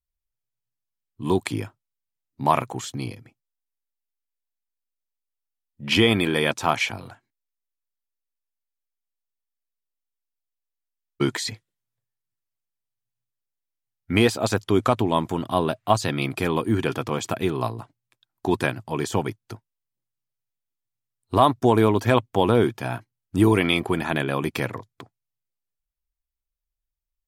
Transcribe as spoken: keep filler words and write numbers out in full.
Lukija Markus Niemi. Janelle ja Tashalle. Yksi. Mies asettui katulampun alle asemiin kello yhdeltätoista illalla, kuten oli sovittu. Lamppu oli ollut helppo löytää, juuri niin kuin hänelle oli kerrottu.